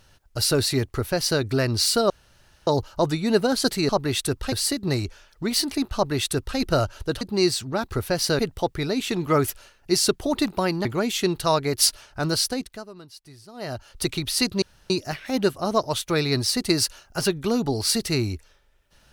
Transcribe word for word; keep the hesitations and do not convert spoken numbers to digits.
Associate Professor Glenn Searle of the University published a paper of Sydney recently published a paper that Sydney's rapid professor population growth is supported by migration targets and the state government's desire to keep Sydney ahead of other Australian cities as a global city.